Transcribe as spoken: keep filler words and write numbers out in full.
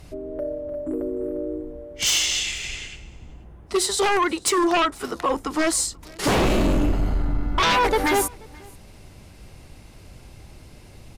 Shh. This is already too hard for the both of us. Oh, the